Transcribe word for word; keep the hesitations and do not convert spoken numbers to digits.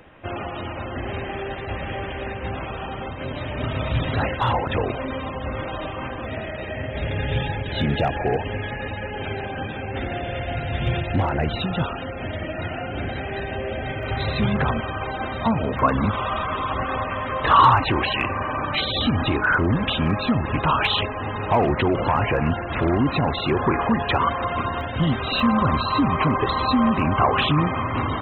在澳洲、新加坡、马来西亚、香港、澳门，他就是世界和平教育大使，澳洲华人佛教协会会长，一千万信众的心灵导师，